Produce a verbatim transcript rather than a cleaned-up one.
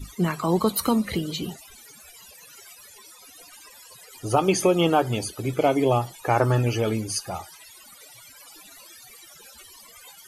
na Golgotskom kríži. Zamyslenie na dnes pripravila Karmen Želinská.